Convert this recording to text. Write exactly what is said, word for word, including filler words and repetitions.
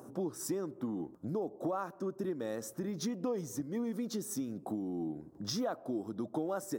por cento no quarto trimestre de dois mil e vinte e cinco. De acordo com a